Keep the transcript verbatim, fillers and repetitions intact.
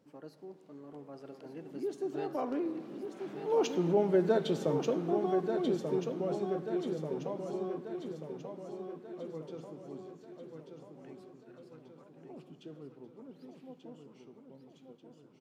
Este treaba lui. Nu știu, vom vedea ce s-a întâmplat. Vom vedea ce s-a întâmplat. Vom vedea ce s-a întâmplat. Vom vedea ce s-a întâmplat. Cu această poziție. Nu știu ce voi propune. Nu știu ce voi propune.